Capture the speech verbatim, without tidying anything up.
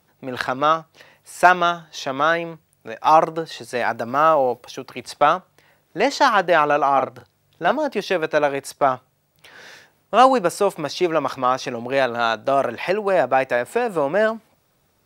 מלחמה, סמה, שמיים, וארד, שזה אדמה או פשוט רצפה. לש עדה על אל-ארד, למה את יושבת על הרצפה? ראוי בסוף משיב למחמאה של עומרי על הדאר אל-חלווה, הבית היפה, ואומר,